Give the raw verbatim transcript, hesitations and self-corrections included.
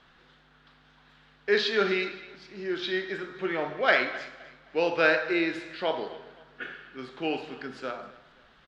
If she or he, he or she isn't putting on weight, well, there is trouble. There's cause for concern.